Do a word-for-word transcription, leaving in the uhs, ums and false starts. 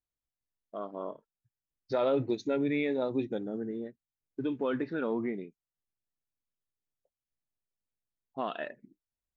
हाँ हाँ। ज्यादा घुसना भी नहीं है, ज्यादा कुछ करना भी नहीं है, तो तुम पॉलिटिक्स में रहोगे ही नहीं। हाँ,